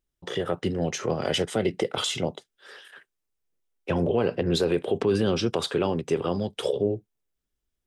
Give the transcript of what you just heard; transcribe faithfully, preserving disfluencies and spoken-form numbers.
très rapidement, tu vois. À chaque fois, elle était archi lente. Et en gros, elle, elle nous avait proposé un jeu parce que là, on était vraiment trop.